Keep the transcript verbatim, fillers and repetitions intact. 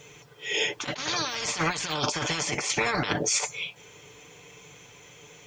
To analyze the results of his experiments,